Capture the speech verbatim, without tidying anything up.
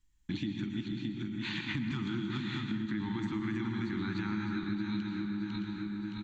Listo, listo, listo. Entonces, mi primo pues todo creyendo que yo la llave,